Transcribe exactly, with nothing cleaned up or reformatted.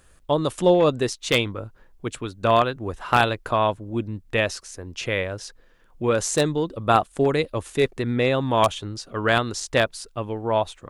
On the floor of this chamber, which was dotted with highly carved wooden desks and chairs, were assembled about forty or fifty male Martians around the steps of a rostrum.